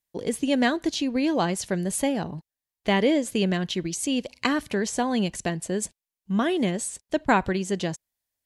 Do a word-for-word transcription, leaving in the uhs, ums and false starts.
is the amount that you realize from the sale. That is the amount you receive after selling expenses minus the property's adjustment.